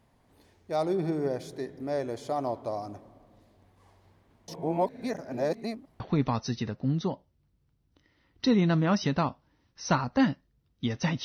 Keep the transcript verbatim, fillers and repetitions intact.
Ja lyhyesti meille sanotaan, 汇报自己的工作。这里呢描写到撒旦也在